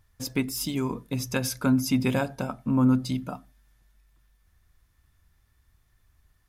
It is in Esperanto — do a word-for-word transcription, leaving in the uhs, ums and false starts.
La specio estas konsiderata monotipa.